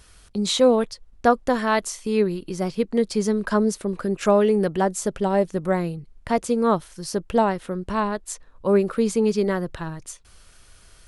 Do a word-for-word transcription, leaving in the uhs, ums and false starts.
In short, Doctor Hart's theory is that hypnotism comes from controlling the blood supply of the brain, cutting off the supply from parts or increasing it in other parts.